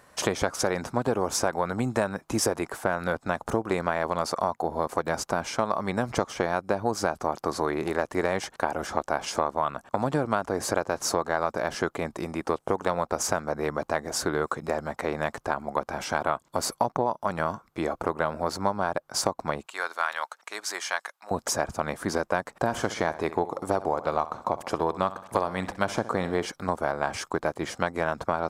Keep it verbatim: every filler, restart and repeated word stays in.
Becslések szerint Magyarországon minden tizedik felnőttnek problémája van az alkoholfogyasztással, ami nem csak saját, de hozzátartozói életére is káros hatással van. A Magyar Máltai Szeretetszolgálat elsőként indított programot a szenvedélybeteg szülők gyermekeinek támogatására. Az Apa-Anya-Pia programhoz ma már szakmai kiadványok, képzések, módszertani füzetek, társasjátékok, weboldalak kapcsolódnak, valamint mesekönyv és novellás kötet is megjelent már a